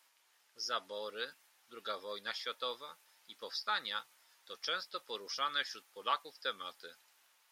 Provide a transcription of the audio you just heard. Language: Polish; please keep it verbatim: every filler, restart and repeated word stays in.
Zabory, druga wojna światowa i powstania to często poruszane wśród Polaków tematy.